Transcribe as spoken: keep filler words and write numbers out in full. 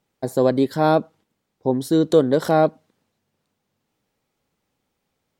สวัสดีครับผมชื่อต้นเด้อครับ